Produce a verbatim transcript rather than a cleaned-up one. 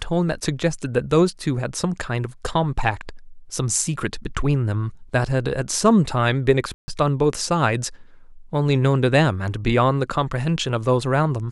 tone that suggested that those two had some kind of compact, some secret between them that had at some time been expressed on both sides, only known to them and beyond the comprehension of those around them.